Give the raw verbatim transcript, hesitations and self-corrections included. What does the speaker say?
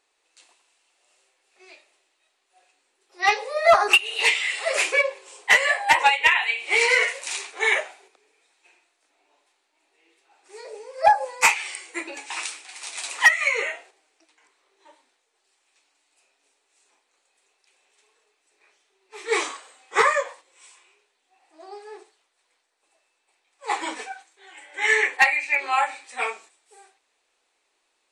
Fai dare. Dai che sei morto.